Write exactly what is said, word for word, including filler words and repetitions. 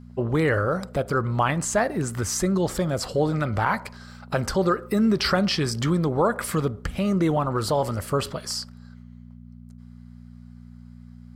aware that their mindset is the single thing that's holding them back until they're in the trenches doing the work for the pain they want to resolve in the first place.